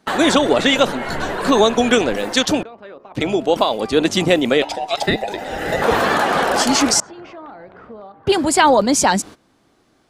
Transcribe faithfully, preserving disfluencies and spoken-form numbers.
我跟你说，我是一个很客观公正的人，就冲刚才有大屏幕播放，我觉得今天你们也冲他吹。其实新生儿科并不像我们想。